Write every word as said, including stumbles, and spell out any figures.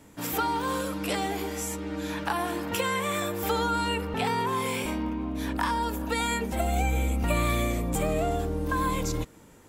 Focus, I can't forget. I've been thinking too much.